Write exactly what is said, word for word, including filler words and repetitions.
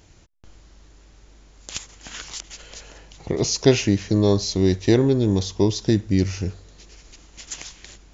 расскажи финансовые термины московской биржи